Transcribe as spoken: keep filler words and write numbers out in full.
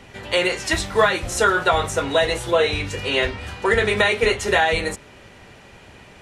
And it's just great served on some lettuce leaves, and we're going to be making it today. And it's